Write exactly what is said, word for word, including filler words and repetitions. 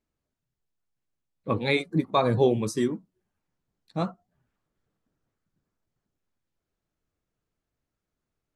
ở ngay đi qua cái hồ một xíu. Hả?